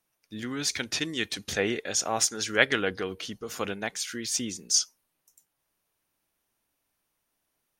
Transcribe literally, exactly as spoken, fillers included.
Lewis continued to play as Arsenal's regular goalkeeper for the next three seasons.